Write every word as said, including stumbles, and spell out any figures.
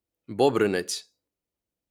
Бобринець.